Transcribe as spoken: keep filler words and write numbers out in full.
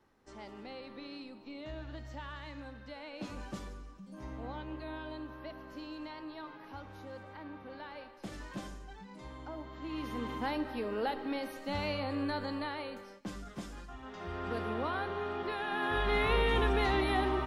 Ten, maybe you give the time of day. One girl and fifteen and you're cultured and polite. Oh please and thank you, let me stay another night. But one